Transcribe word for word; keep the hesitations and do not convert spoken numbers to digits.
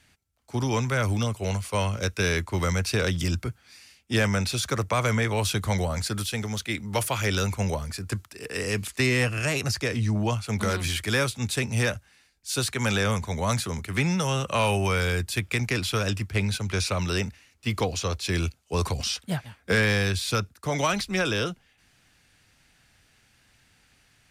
kunne du undvære hundrede kroner for at uh, kunne være med til at hjælpe, jamen så skal du bare være med i vores konkurrence. Du tænker måske, hvorfor har I lavet en konkurrence? Det, det er ren og skær jura, som gør, mm. at hvis vi skal lave sådan en ting her, så skal man lave en konkurrence, hvor man kan vinde noget, og øh, til gengæld så er alle de penge, som bliver samlet ind, de går så til Røde Kors. Ja. Øh, så konkurrencen, vi har lavet,